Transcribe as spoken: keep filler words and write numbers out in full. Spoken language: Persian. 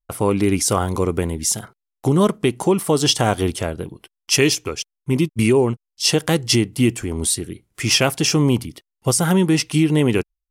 دفعه لیریکس آهنگا رو بنویسن. گونار به کل فازش تغییر کرده بود. چشم داشت. میدید بیورن چقدر جدیه توی موسیقی. پیشرفتشو میدید. واسه همین بهش گیر نمیداد.